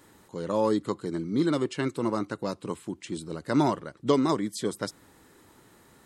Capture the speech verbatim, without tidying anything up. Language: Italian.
eroico che nel millenovecentonovantaquattro fu ucciso dalla camorra. Don Maurizio sta